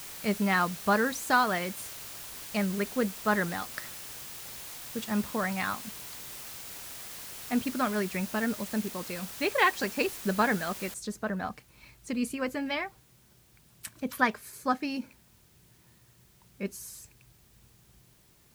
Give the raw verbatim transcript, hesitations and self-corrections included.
is now butter solids and liquid buttermilk, which I'm pouring out. And people don't really drink buttermilk. Well, some people do. They could actually taste the buttermilk. It's just buttermilk. So do you see what's in there? It's like fluffy. It's